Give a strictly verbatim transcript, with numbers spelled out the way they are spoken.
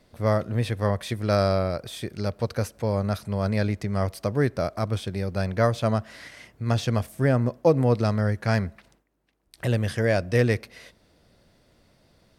כבר, למי שכבר מקשיב לפודקאסט פה, אנחנו, אני עליתי מארצות הברית, אבא שלי עדיין גר שם, מה שמפריע מאוד מאוד לאמריקאים, אלה מחירי הדלק,